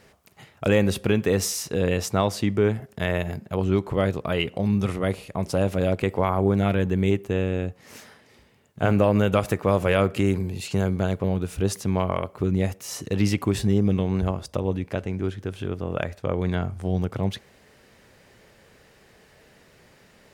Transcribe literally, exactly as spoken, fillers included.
Alleen de sprint is uh, snel, Siebe. Uh, hij was ook weg, uh, onderweg aan het zeggen van ja, kijk, we gaan gewoon naar de meet. Uh. En dan uh, dacht ik wel van ja, oké, okay, misschien ben ik wel nog de friste, maar ik wil niet echt risico's nemen. Dan, ja, stel dat je ketting doorschiet of zo, dat echt wel gewoon naar uh, volgende kramp.